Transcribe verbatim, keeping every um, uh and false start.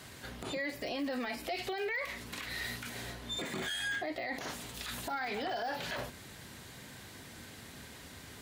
Here's the end of my stick blender. Right there. Sorry, look.